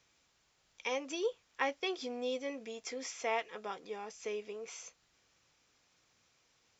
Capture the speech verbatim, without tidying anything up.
Andy, I think you needn't be too sad about your savings.